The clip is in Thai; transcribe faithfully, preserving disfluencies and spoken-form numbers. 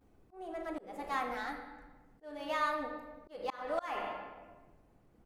พรุ่งนี้มันมาถึงเทศกาลนะรู้หรือยังหยุดยาวด้วย